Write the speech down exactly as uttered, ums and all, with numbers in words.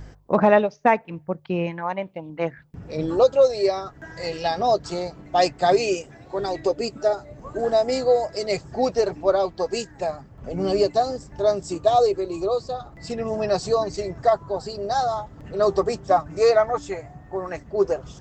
Ojalá los saquen porque no van a entender. El otro día, en la noche, Paiscaví, con autopista, un amigo en scooter por autopista, en una vía tan transitada y peligrosa, sin iluminación, sin casco, sin nada, en la autopista, diez de la noche, con un scooter.